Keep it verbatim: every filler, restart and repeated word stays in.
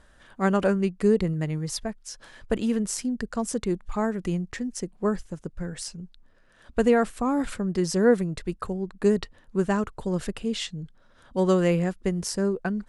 are not only good in many respects, but even seem to constitute part of the intrinsic worth of the person. But they are far from deserving to be called good without qualification, although they have been so un